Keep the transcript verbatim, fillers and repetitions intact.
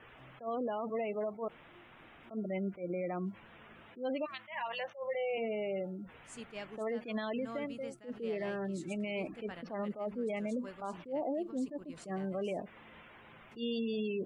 todos lados por ahí para poder encontrar en Telegram. Y básicamente habla sobre si te ha gustado, sobre cien adolescentes no que estuvieran en el, que pasaron toda su vida en el espacio. Es de ciencia ficción en realidad. Y